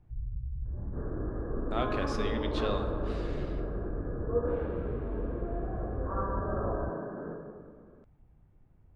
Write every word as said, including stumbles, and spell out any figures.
Okay, so you're gonna be chilling.